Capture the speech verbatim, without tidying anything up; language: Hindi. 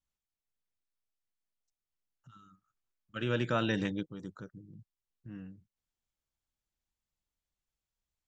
हाँ, बड़ी वाली कार ले लेंगे, कोई दिक्कत नहीं है। हम्म।